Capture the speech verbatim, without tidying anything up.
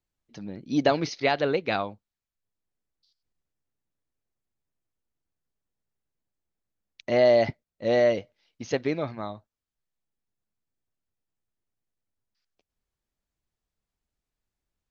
também. E dá uma esfriada legal. É, é, isso é bem normal.